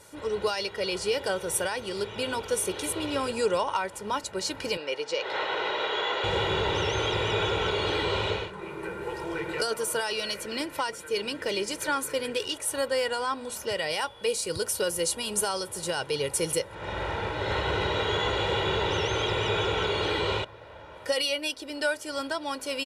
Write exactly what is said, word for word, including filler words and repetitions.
Uruguaylı kaleciye Galatasaray yıllık bir nokta sekiz milyon euro artı maç başı prim verecek. Galatasaray yönetiminin Fatih Terim'in kaleci transferinde ilk sırada yer alan Muslera'ya beş yıllık sözleşme imzalatacağı belirtildi. Kariyerine iki bin dört yılında Montevideo